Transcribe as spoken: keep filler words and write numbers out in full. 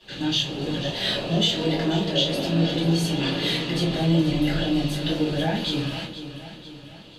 нашего города, мощь были к нам торжественно перенесены, где поныне они хранят садовые раки.